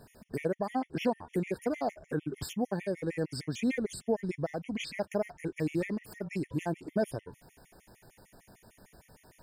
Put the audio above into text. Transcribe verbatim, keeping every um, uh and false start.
يا ربعة جمعة اللي قرأ الأسبوع هذا الأيام الزوجية الأسبوع اللي بعده باش يقرأ الأيام الفردية. يعني مثلا